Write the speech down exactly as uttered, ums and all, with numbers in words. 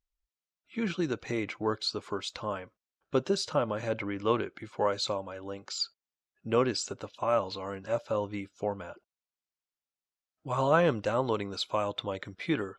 Usually the page works the first time, but this time I had to reload it before I saw my links. Notice that the files are in F L V format. While I am downloading this file to my computer,